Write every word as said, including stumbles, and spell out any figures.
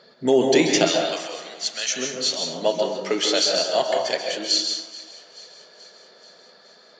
More detailed performance measurements on modern processor architectures